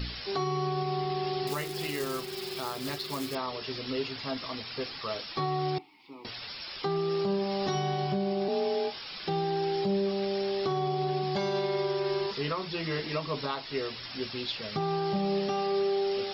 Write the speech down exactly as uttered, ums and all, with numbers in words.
right to your uh, next one down, which is a major tenth on the fifth fret. So. So you don't do your, you don't go back to your, your B string.